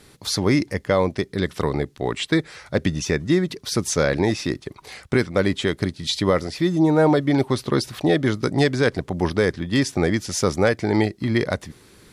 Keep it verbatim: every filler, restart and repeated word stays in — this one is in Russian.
в свои аккаунты электронной почты, а пятьдесят девять в социальные сети. При этом наличие критически важных сведений на мобильных устройствах не, обижда... не обязательно побуждает людей становиться сознательными или ответственными.